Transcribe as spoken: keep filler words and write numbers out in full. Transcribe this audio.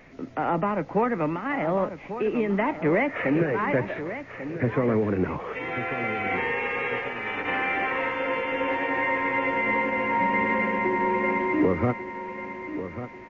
About a quarter of a mile a quarter of a in mile. that direction. Right. I, that's, direction. That's all I want to know. That's all I want to know. We're hot. We're hot.